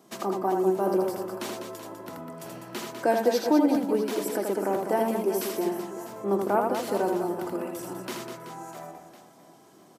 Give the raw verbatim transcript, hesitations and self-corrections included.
в компании подростков. Каждый школьник будет искать оправдание для себя, но правда все равно откроется.